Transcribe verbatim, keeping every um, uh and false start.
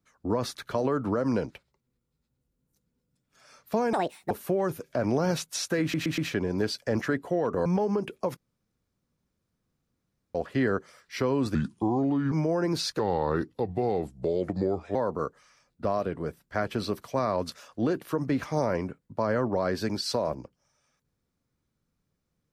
rust-colored remnant. Finally, the fourth and last station in this entry corridor, moment of here shows the early morning sky above Baltimore Harbor, dotted with patches of clouds lit from behind by a rising sun.